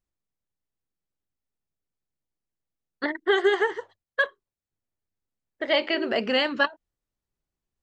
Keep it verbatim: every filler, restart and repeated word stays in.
تخيل كده نبقى جيران بقى.